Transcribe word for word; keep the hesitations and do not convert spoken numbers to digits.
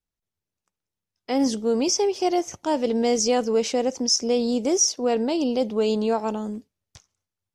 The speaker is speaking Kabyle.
Anezgum-is amek ara tqabel Maziɣ d wacu ara tmeslay yid-s war ma yella-d wayen yuɛren.